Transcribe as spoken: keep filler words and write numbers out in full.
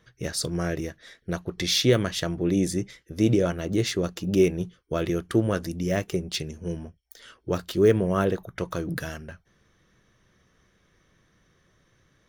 ya Somalia na kutishia mashambulizi dhidi ya wanajeshi wa kigeni waliotumwa dhidi yake nchini humo, wakiwemo wale kutoka Uganda.